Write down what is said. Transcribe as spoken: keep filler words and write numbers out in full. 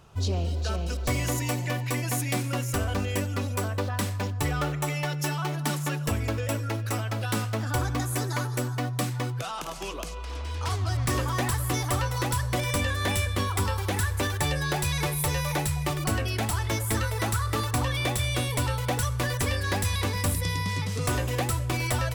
J J